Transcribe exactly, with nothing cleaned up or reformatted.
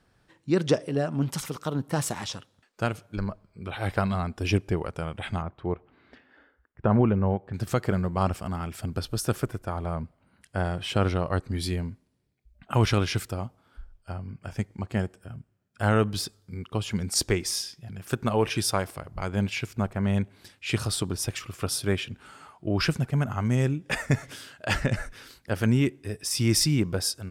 يرجع إلى منتصف القرن التاسع عشر. تعرف لما رح أحكي أنا عن تجربتي وقتها رحنا على التور، كنت أقول إنه كنت مفكر إنه بعرف أنا على الفن، بس بس فتت على شارجة آرت ميوزيوم. أول شغلة شفتها I think ما كانت Arabs in costume in space، يعني فتنا أول شيء ساي فاي، بعدين شفنا كمان شيء خاصه بالسكشوال فرستريشن، وشفنا كمان أعمال فنية سياسية بس